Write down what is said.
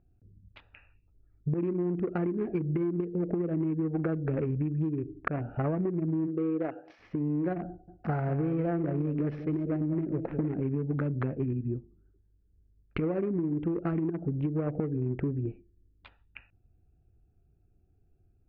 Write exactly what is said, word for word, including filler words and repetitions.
Buli muntu alina eddembe okubeera n'ebyobugagga ebibye yekka awamu ne mu mbeera singa abeera nga yeegasse ne banne okufuna ebyobugagga ebyo. Tewali muntu alina kuggyibwako bintu bye.